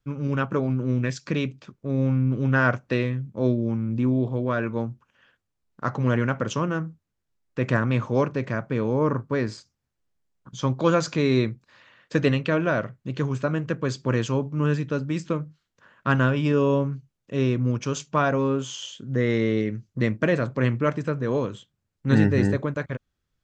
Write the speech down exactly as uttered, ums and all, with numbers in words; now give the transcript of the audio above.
una, pro- un, un script, un, un arte o un dibujo o algo, acumularía una persona, te queda mejor, te queda peor, pues son cosas que se tienen que hablar y que justamente pues por eso, no sé si tú has visto, han habido eh, muchos paros de, de empresas, por ejemplo, artistas de voz. No sé si te diste Ujú. cuenta que